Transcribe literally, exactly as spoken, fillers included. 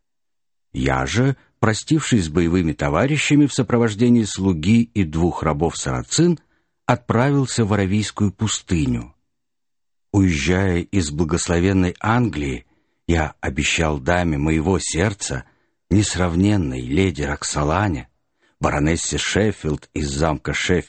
Я же, простившись с боевыми товарищами в сопровождении слуги и двух рабов-сарацин, отправился в Аравийскую пустыню. Уезжая из благословенной Англии, я обещал даме моего сердца, несравненной леди Роксолане, баронессе Шеффилд из замка Шеффилд,